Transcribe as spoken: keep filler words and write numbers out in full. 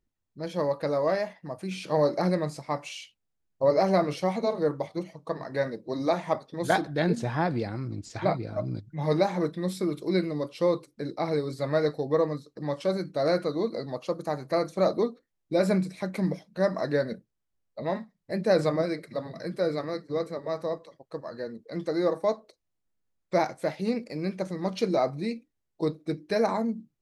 ماشي، هو كلوايح مفيش، هو الأهلي ما انسحبش. هو الأهلي مش هيحضر غير بحضور حكام أجانب، واللائحة بتنص لا ده بتقول. انسحاب يا عم، انسحاب لا، يا عم. ما هو اللائحة بتنص بتقول إن ماتشات الأهلي والزمالك وبيراميدز، الماتشات التلاتة دول، الماتشات بتاعت التلات فرق دول لازم تتحكم بحكام أجانب. تمام. أنت يا زمالك لما أنت يا زمالك دلوقتي لما طلبت حكام أجانب، أنت ليه رفضت؟ ف- في حين إن أنت في الماتش اللي قبليه كنت بتلعن